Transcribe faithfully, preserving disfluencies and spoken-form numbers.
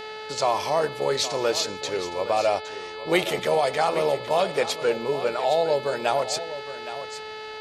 It's a hard voice to listen to. About a week ago, I got a little bug that's been moving all over, and now it's